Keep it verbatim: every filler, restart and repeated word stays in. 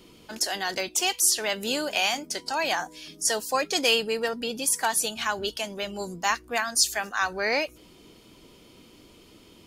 To another tips, review, and tutorial. So for today, we will be discussing how we can remove backgrounds from our